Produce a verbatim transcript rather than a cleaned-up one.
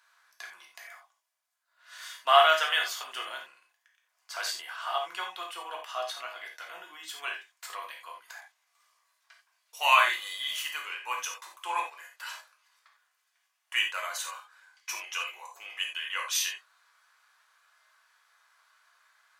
때문인데요. 말하자면 선조는 자신이 함경도 쪽으로 파천을 하겠다는 의중을 드러낸 겁니다. 과인이 이희득을 먼저 북도로 보냈다. 뒤따라서 중전과 궁빈들 역시